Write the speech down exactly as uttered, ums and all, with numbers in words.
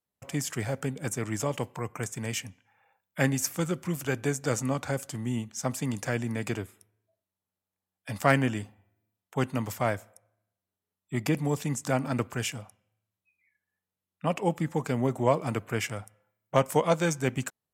history happened as a result of procrastination, and it's further proof that this does not have to mean something entirely negative. And finally, point number five, you get more things done under pressure. Not all people can work well under pressure, but for others they become